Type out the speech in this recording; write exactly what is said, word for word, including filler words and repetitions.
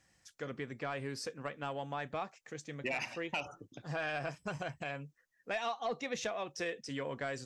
It's got to be the guy who's sitting right now on my back, Christian McCaffrey. Yeah. uh, um, like I'll, I'll give a shout out to, to your guys